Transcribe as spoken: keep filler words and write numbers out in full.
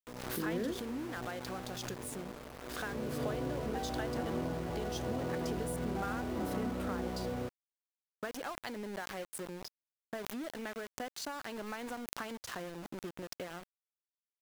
Feindliche Minenarbeiter unterstützen. Fragen die Freunde und Mitstreiterinnen den schwulen Aktivisten Mark im Film Pride. Weil sie auch eine Minderheit sind. Weil wir in Margaret Thatcher einen gemeinsamen Feind teilen, entgegnet er.